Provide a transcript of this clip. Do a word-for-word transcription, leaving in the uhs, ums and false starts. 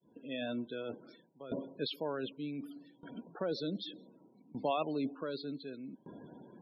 And uh, but as far as being present, bodily present, and